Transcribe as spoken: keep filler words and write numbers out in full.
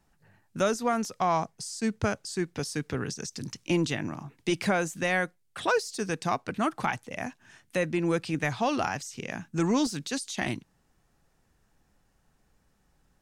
those ones are super, super, super resistant in general because they're close to the top, but not quite there. They've been working their whole lives here. The rules have just changed.